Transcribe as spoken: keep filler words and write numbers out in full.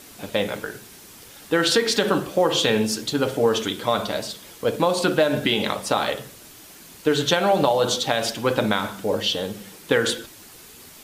F A member. There are six different portions to the forestry contest, with most of them being outside. There's a general knowledge test with a math portion. There's